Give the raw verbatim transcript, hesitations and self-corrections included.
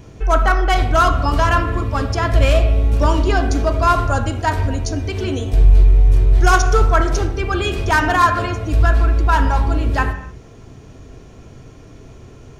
पट्टामुंडाई block Gangarampur panchayat रे बंगीय युवक प्रदीप दास खोली क्लिनिक प्लस टू पढ़ी बोली कैमेरा आगे स्वीकार कर नकली डाक्टर